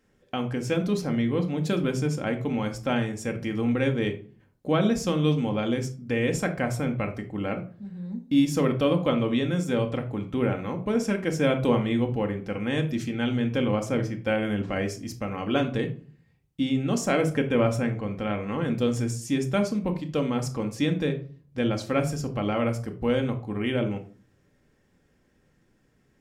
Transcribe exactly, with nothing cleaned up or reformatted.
Aunque sean tus amigos, muchas veces hay como esta incertidumbre de cuáles son los modales de esa casa en particular. Uh-huh. Y sobre todo cuando vienes de otra cultura, ¿no? Puede ser que sea tu amigo por internet y finalmente lo vas a visitar en el país hispanohablante y no sabes qué te vas a encontrar, ¿no? Entonces, si estás un poquito más consciente de las frases o palabras que pueden ocurrir al momento